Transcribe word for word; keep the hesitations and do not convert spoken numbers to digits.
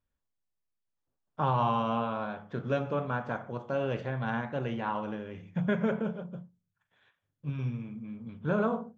อ่าจุดเริ่มต้นมาจากโปสเตอร์ใช่ไหมก็เลยยาวเลยอืมอืมอืมแล้วแล้ว